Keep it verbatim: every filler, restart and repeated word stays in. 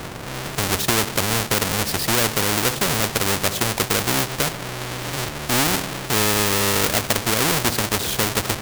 inducidos también por necesidad y por obligación, no por vocación cooperativista, y eh, a partir de ahí empieza un proceso de autogestión